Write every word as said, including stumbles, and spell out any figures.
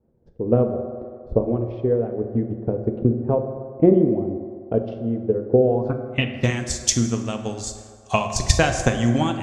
level. So I want to share that with you because it can help anyone achieve their goals and advance to the levels of success that you want.